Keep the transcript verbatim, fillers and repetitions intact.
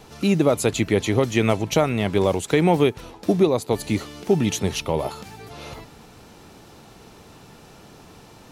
і дваццаціпяцігоддзе навучання беларускай мовы ў беластоцкіх публічных школах.